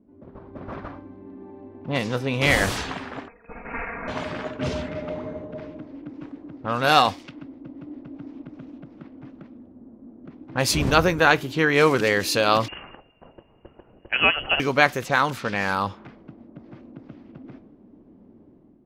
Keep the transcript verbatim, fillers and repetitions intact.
Man, nothing here. I don't know. I see nothing that I could carry over there, so... I'm gonna go back to town for now.